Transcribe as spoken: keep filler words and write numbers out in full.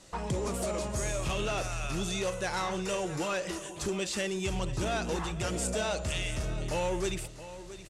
Hold up, Uzi off the I don't know what. Too much Henny in my gut, O G got me stuck. Already